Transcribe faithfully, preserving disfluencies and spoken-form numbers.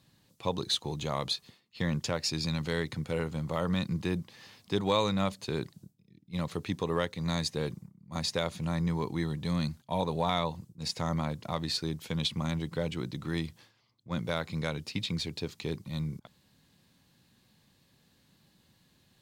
public school jobs here in Texas in a very competitive environment, and did did well enough to, you know, for people to recognize that my staff and I knew what we were doing. All the while, this time I obviously had finished my undergraduate degree, went back and got a teaching certificate, and